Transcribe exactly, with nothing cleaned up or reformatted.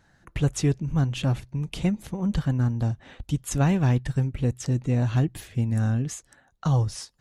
platzierten Mannschaften kämpfen untereinander die zwei weiteren Plätze der Halbfinals aus.